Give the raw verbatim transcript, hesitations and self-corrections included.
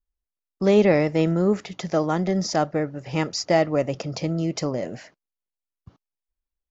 Later they moved to the London suburb of Hampstead where they continue to live.